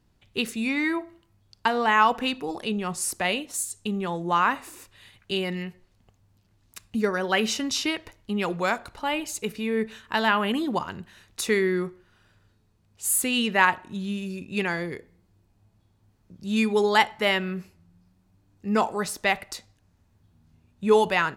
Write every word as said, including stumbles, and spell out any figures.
If you allow people in your space, in your life, in your relationship, in your workplace, if you allow anyone to see that you, you know, you will let them not respect your boundaries,